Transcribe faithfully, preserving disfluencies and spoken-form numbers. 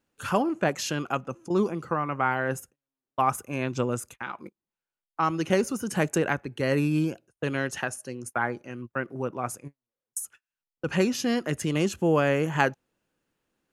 co-infection of the flu and coronavirus in Los Angeles County. Um, the case was detected at the Getty Center testing site in Brentwood, Los Angeles. The patient, a teenage boy, had